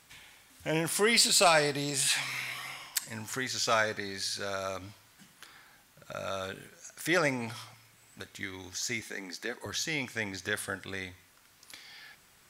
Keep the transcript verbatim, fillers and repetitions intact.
And in free societies, in free societies, uh, uh, feeling that you see things or seeing things differently